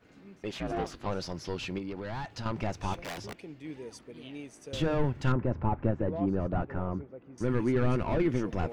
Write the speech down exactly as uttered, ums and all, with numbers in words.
Make sure you guys follow us on social media. We're at Tomcast Podcast. He can do this, but he needs to. Show Tomcast Podcast at gmail dot com. Remember, we are on all your favorite platforms.